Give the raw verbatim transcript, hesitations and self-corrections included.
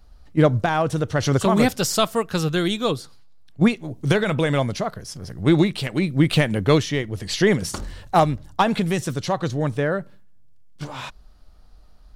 you know, bow to the pressure of the so conflict. So we have to suffer because of their egos? We they're going to blame it on the truckers. Like, we we can't we we can't negotiate with extremists. Um, I'm convinced if the truckers weren't there,